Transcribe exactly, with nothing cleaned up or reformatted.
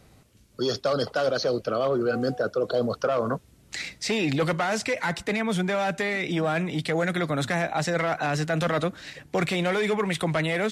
hoy está donde está gracias a su trabajo y obviamente a todo lo que ha demostrado, ¿no? Sí, lo que pasa es que aquí teníamos un debate, Iván, y qué bueno que lo conozcas hace, hace tanto rato, porque, y no lo digo por mis compañeros,